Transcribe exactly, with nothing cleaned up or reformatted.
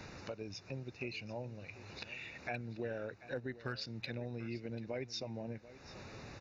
but is invitation only, and where every person can only even invite someone if